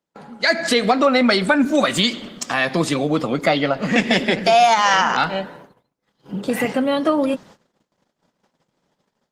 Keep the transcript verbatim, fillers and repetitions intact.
一直揾到你未婚夫為止。誒，到時我會同佢計㗎啦。爹啊！其實咁樣都好。